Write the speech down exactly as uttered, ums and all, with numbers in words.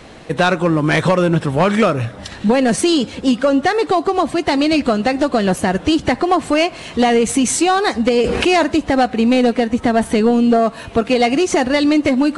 Estar con lo mejor de nuestro folclore. Bueno, sí, y contame cómo, cómo fue también el contacto con los artistas, cómo fue la decisión de qué artista va primero, qué artista va segundo, porque la grilla realmente es muy